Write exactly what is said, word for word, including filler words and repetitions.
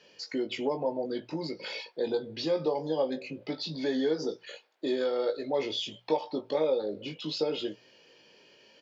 Parce que tu vois, moi, mon épouse, elle aime bien dormir avec une petite veilleuse. Et, euh, et moi, je supporte pas euh, du tout ça. J'ai